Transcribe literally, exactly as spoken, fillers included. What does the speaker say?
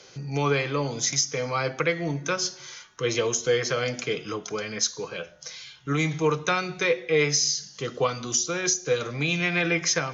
modelo, un sistema de preguntas, pues ya ustedes saben que lo pueden escoger. Lo importante es que cuando ustedes terminen el examen,